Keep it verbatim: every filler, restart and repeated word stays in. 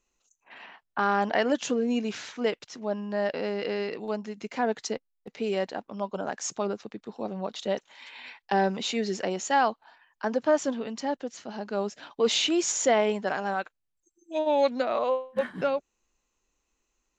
And I literally nearly flipped when uh, uh, when the, the character appeared. I'm not gonna like spoil it for people who haven't watched it. Um, she uses A S L, and the person who interprets for her goes, "Well, she's saying that," and I'm like, "Oh no, no."